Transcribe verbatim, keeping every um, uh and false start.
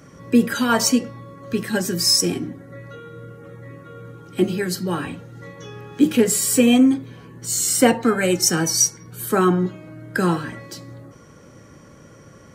because he, because of sin. And here's why. Because sin separates us from God.